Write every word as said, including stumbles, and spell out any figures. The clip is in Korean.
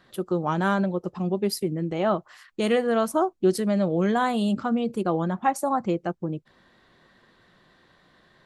조금 완화하는 것도 방법일 수 있는데요. 예를 들어서 요즘에는 온라인 커뮤니티가 워낙 활성화돼 있다 보니까